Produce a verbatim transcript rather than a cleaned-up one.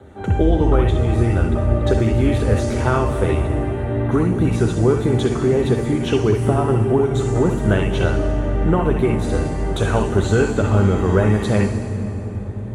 all the way to New Zealand to be used as cow feed. Greenpeace is working to create a future where farming works with nature, not against it, to help preserve the home of orangutan